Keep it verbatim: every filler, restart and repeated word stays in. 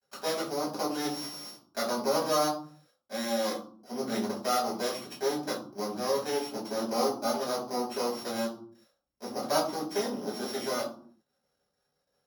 Quando potem zawodowa, klubem rozprawu dość czynka, głodowy, szukłego, ale na półczasem, to po prostu tym, że się